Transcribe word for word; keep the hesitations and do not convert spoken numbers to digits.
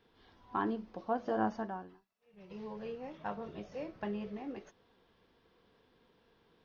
पानी बहुत ज़रा सा डालना। रेडी हो गई है, अब हम इसे पनीर में मिक्स